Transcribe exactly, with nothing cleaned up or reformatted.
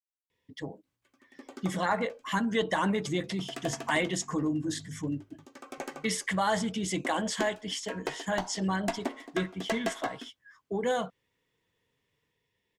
betont. Die Frage, haben wir damit wirklich das Ei des Kolumbus gefunden? Ist quasi diese Ganzheitlichkeitssemantik wirklich hilfreich? Oder